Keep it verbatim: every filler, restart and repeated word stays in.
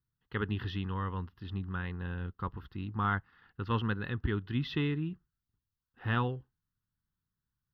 Ik heb het niet gezien hoor, want het is niet mijn uh, cup of tea. Maar dat was met een N P O drie serie. Hel.